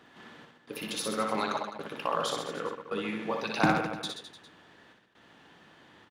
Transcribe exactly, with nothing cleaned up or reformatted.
If you just look it up on like a guitar or something, it'll tell you what the tab is.